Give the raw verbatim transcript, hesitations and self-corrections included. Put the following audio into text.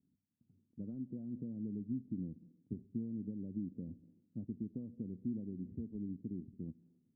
Davanti anche alle legittime questioni della vita, ma che piuttosto le fila dei discepoli di Cristo